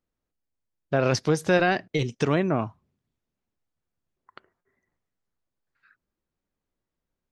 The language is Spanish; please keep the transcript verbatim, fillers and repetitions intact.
La respuesta era el trueno.